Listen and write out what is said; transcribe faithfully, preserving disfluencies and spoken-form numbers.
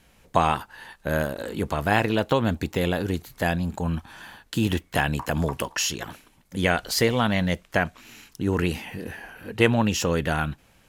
Jopa, jopa väärillä toimenpiteillä yritetään niin kuin kiihdyttää niitä muutoksia. Ja sellainen, että juuri demonisoidaan